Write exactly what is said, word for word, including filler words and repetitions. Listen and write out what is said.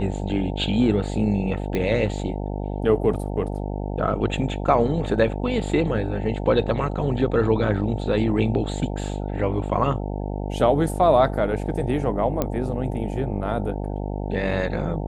de tiro, assim, em F P S. Eu curto, curto. Tá, vou te indicar um, você deve conhecer, mas a gente pode até marcar um dia pra jogar juntos aí, Rainbow Six. Já ouviu falar? Já ouvi falar, cara. Acho que eu tentei jogar uma vez, eu não entendi nada, cara. Era